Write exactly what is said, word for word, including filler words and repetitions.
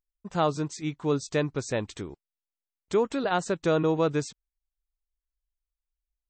thousandths equals ten percent to total asset turnover. This